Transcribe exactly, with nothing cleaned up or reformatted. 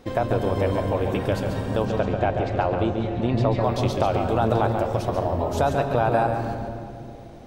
De dur a terme polítiques d'austeritat i estalvi dins el consistori. Durant l'acte, José Ramón Bauzá declara